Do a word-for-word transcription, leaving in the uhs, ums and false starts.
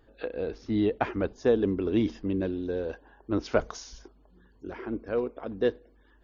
سي أحمد سالم بالغيث من من صفاقس، لحنتها وتعدت